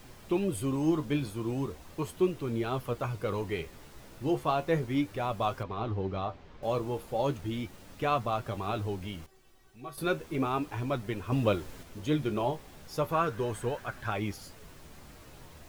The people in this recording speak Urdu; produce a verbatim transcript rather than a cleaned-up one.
تم ضرور بالضرور قسطنطنیہ فتح کرو گے، وہ فاتح بھی کیا باکمال ہوگا اور وہ فوج بھی کیا باکمال ہوگی۔ مسند امام احمد بن حنبل جلد نو صفحہ دو سو اٹھائیس۔